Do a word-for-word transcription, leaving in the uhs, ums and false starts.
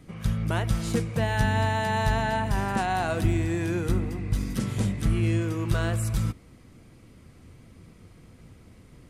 Much about you, you must